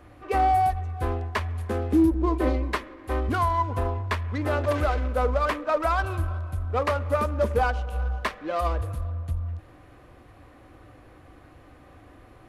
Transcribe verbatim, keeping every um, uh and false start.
Get two for me. No, we not go run, go run, go run, go run from the flash, Lord.